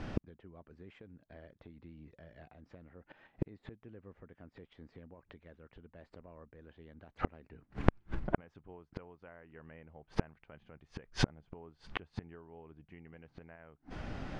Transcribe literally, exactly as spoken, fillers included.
the two opposition uh, T D uh, and Senator, is to deliver for the constituency and work together to the best of our ability, and that's what I'll do. And I suppose those are your main hopes then for twenty twenty-six, and I suppose just in your role as a junior minister now,